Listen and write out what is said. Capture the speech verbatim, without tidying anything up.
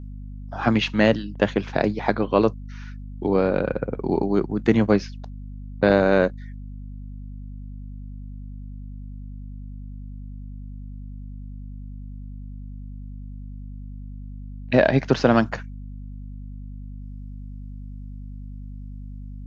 محامي شمال داخل في اي حاجه غلط، و... و... والدنيا بايظه. ف- هيكتور سلامانكا.